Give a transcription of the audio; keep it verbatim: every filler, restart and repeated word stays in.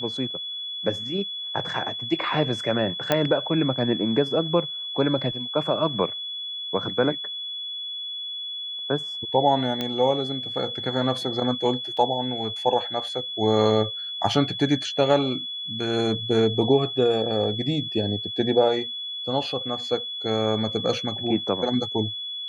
بسيطه، بس دي هتخ... هتديك حافز كمان. تخيل بقى كل ما كان الانجاز اكبر كل ما كانت المكافاه اكبر، واخد أكيد. بالك؟ بس. وطبعا يعني اللي هو لازم تف- تكافئ نفسك زي ما انت قلت طبعا، وتفرح نفسك، وعشان تبتدي تشتغل ب- ب- بجهد آه، جديد، يعني تبتدي بقى ايه، تنشط نفسك، آه، ما تبقاش مكبوت اكيد طبعا. الكلام ده كله.